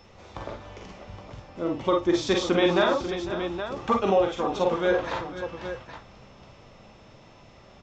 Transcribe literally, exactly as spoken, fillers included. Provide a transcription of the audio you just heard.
And plug this system in now. Put the monitor on top of it.